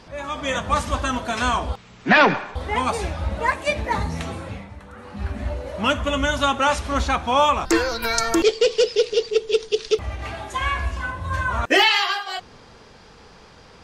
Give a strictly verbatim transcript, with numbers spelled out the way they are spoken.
Ei, Robina, posso botar no canal? Não! Posso? Pra que posso? Mande pelo menos um abraço pro Chapola. Eu não. Tchau, Chapola.